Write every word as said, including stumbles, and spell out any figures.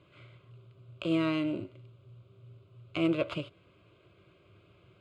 and I ended up taking